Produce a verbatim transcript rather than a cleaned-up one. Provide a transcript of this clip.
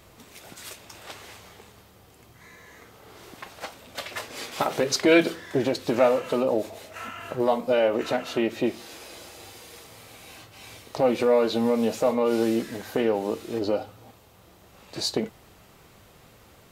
That bit's good. We just developed a little lump there, which actually, if you close your eyes and run your thumb over, you can feel that there's a distinct